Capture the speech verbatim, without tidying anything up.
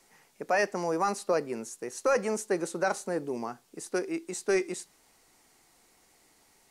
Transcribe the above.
И поэтому Иван сто одиннадцатый. сто одиннадцатая Государственная Дума. И сто, и, и сто, и...